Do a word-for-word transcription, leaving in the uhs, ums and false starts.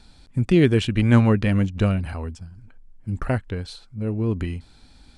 In theory, there should be no more damage done in Howard's End. In practice, there will be.